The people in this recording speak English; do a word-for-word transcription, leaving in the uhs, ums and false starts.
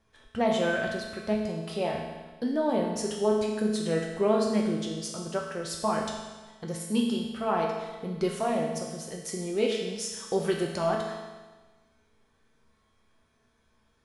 Pleasure at his protecting care, annoyance at what he considered gross negligence on the doctor's part, and a sneaking pride in defiance of his insinuations over the thought